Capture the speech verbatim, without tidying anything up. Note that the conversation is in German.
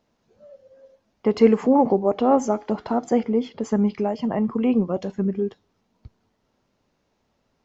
Der Telefonroboter sagt doch tatsächlich, dass er mich gleich an einen Kollegen weitervermittelt.